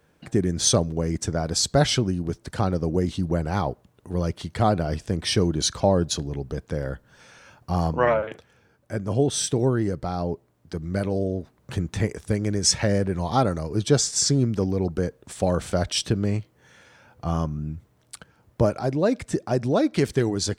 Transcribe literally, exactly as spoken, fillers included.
in some way to that, especially with the kind of the way he went out, where like he kind of, I think, showed his cards a little bit there. Um, right. And the whole story about the metal contain- thing in his head and all, I don't know, it just seemed a little bit far-fetched to me. Um, but I'd like to, I'd like if there was a